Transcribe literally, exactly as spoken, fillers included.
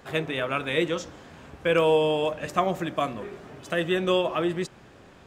gente y hablar de ellos, pero estamos flipando. Estáis viendo, habéis visto